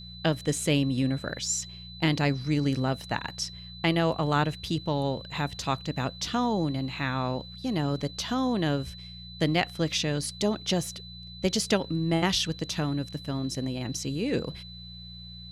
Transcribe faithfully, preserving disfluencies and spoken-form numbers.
of the same universe. And I really love that. I know a lot of people have talked about tone and how, you know, the tone of the Netflix shows don't just, they just don't mesh with the tone of the films in the M C U.